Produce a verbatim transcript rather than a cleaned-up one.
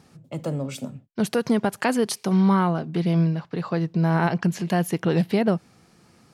это нужно. Ну, что-то мне подсказывает, что мало беременных приходит на консультации к логопеду.